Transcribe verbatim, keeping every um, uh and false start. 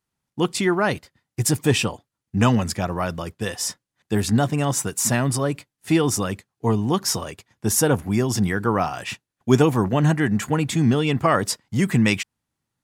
Look to your right. It's official. No one's got a ride like this. There's nothing else that sounds like, feels like, or looks like the set of wheels in your garage. With over one hundred twenty-two million parts, you can make